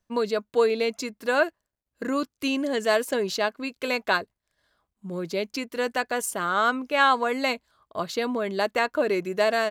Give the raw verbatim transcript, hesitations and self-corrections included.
म्हजें पयलें चित्र रु. तीन हजार सयशांक विकलें काल. म्हजें चित्र ताका सामकें आवडलें अशें म्हणलां त्या खरेदीदारान.